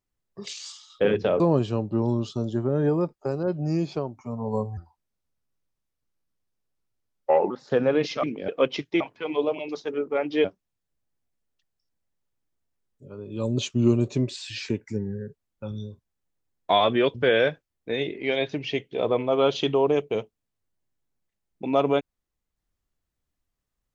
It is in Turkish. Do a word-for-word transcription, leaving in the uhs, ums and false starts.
Evet Ne abi. zaman şampiyon olur sence Fener, ya da Fener niye şampiyon olamıyor? Abi Fener'in şampiyon, açık değil şampiyon olamama sebebi bence Yani yanlış bir yönetim şekli mi? Yani abi yok be. Ne yönetim şekli. Adamlar her şeyi doğru yapıyor. Bunlar